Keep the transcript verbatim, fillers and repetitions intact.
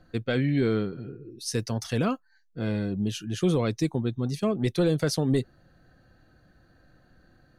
n'avais pas eu euh, cette entrée-là, euh, mais les choses auraient été complètement différentes. Mais toi, de la même façon, mais